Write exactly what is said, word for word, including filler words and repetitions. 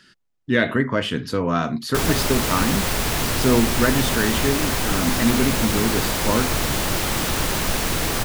Yeah, great question. So um, certainly still time. So registration, um, anybody can go to Spark